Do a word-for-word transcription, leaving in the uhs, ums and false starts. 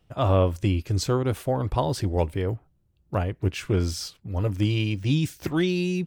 of the conservative foreign policy worldview, right, which was one of the the three